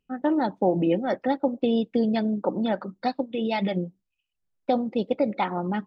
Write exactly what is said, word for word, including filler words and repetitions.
Nó rất là phổ biến ở các công ty tư nhân cũng như là các công ty gia đình. Trong thì cái tình trạng mà ma